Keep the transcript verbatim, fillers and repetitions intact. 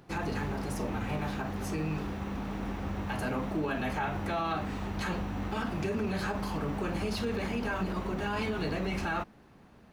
ภาพเดี๋ยวทางเราจะส่งมาให้นะครับซึ่งอาจจะรบกวนนะครับก็ทางอีกเรื่องหนึ่งนะครับขอรบกวนให้ช่วยไปให้ดาวใน Agoda ให้เราหน่อยได้ไหมครับ